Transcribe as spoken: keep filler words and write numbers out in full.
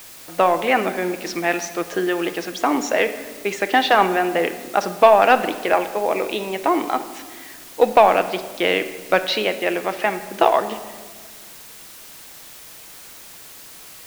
dagligen och hur mycket som helst och tio olika substanser. Vissa kanske använder, alltså bara dricker alkohol och inget annat. Och bara dricker var tredje eller var femte dag.